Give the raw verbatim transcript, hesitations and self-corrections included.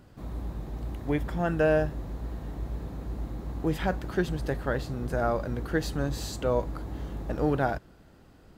we've kind of we've had the Christmas decorations out and the Christmas stock and all that.